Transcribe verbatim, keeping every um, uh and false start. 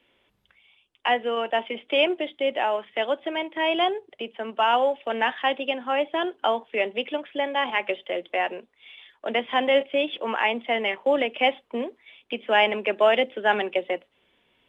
Also das System besteht aus Ferrozementteilen, die zum Bau von nachhaltigen Häusern auch für Entwicklungsländer hergestellt werden. Und es handelt sich um einzelne hohle Kästen, die zu einem Gebäude zusammengesetzt sind.